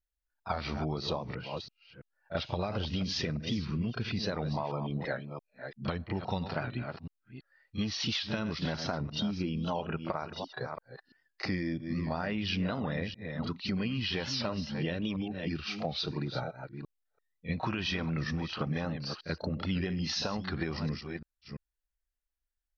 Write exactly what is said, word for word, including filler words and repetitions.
às boas obras. As palavras de incentivo nunca fizeram mal a ninguém. Bem pelo contrário. Insistamos nessa antiga e nobre prática, que mais não é do que uma injeção de ânimo e responsabilidade. Encorajemo-nos mutuamente a cumprir a missão que Deus nos deu.